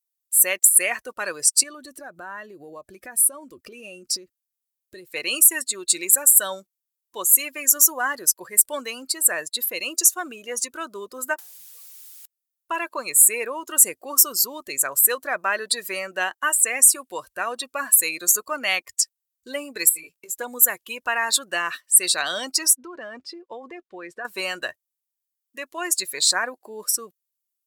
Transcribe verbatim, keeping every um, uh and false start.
Sete certo para o estilo de trabalho ou aplicação do cliente. Preferências de utilização. Possíveis usuários correspondentes às diferentes famílias de produtos da... Para conhecer outros recursos úteis ao seu trabalho de venda, acesse o portal de parceiros do Connect. Lembre-se, estamos aqui para ajudar, seja antes, durante ou depois da venda. Depois de fechar o curso,